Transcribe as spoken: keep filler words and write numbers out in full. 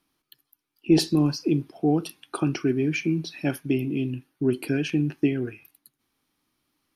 His most important contributions have been in recursion theory.